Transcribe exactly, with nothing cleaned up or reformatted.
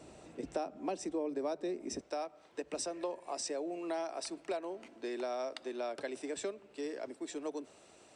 Está mal situado el debate y se está desplazando hacia, una, hacia un plano de la, de la calificación que, a mi juicio, no